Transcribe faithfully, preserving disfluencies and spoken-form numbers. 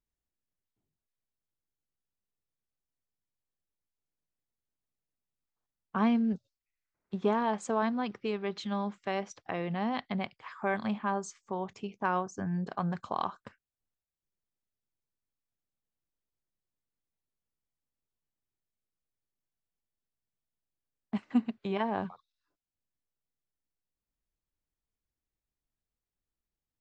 I'm Yeah, so I'm like the original first owner, and it currently has forty thousand on the clock. Yeah.